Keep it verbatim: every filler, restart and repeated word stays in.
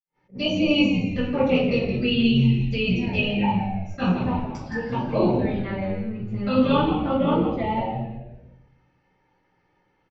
This is the project that we did in summer. Oh, hold on, hold on.